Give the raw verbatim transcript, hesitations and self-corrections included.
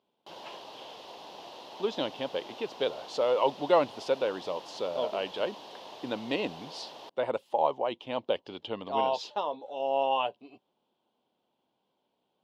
Losing on Kempeck, it gets better. So I'll, we'll go into the Saturday results, uh, okay. A J. In the men's, they had a five-way countback to determine the winners. Oh, come on.